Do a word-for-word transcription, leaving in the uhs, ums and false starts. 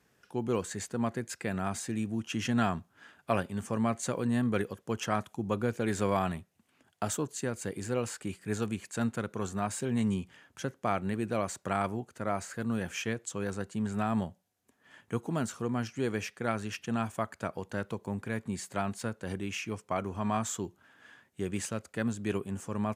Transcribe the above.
bylo systematické násilí vůči ženám, ale informace o něm byly od počátku bagatelizovány. Asociace izraelských krizových center pro znásilnění před pár dny vydala zprávu, která shrnuje vše, co je zatím známo. Dokument shromažďuje veškerá zjištěná fakta o této konkrétní stránce tehdejšího vpádu Hamásu. Je výsledkem sběru informací